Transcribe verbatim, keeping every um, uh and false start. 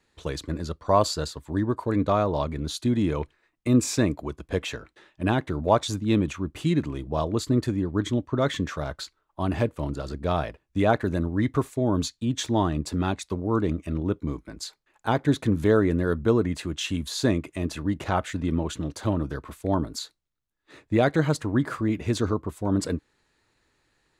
placement is a process of re-recording dialogue in the studio in sync with the picture. An actor watches the image repeatedly while listening to the original production tracks on headphones as a guide. The actor then re-performs each line to match the wording and lip movements. Actors can vary in their ability to achieve sync and to recapture the emotional tone of their performance. The actor has to recreate his or her performance and